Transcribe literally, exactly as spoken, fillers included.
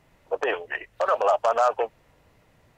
မသိဘူးလေဟုတ်တယ်မလားဘာနာကို